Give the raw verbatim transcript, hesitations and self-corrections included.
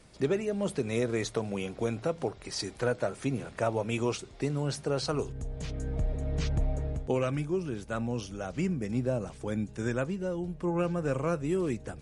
Deberíamos tener esto muy en cuenta porque se trata al fin y al cabo, amigos, de nuestra salud. Hola amigos, les damos la bienvenida a La Fuente de la Vida, un programa de radio y también